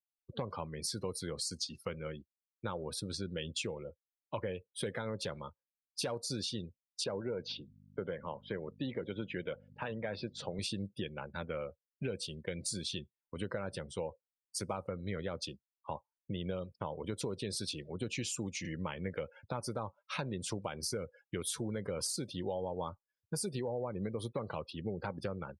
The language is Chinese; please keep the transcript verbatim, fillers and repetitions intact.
段考每次都只有十几分而已，那我是不是没救了 ？OK， 所以刚刚讲嘛，教自信、教热情，对不对？哈，所以我第一个就是觉得他应该是重新点燃他的热情跟自信，我就跟他讲说，十八分没有要紧，好，你呢？好，我就做一件事情，我就去书局买那个，大家知道翰林出版社有出那个试题哇哇哇，那试题哇哇哇里面都是段考题目，它比较难，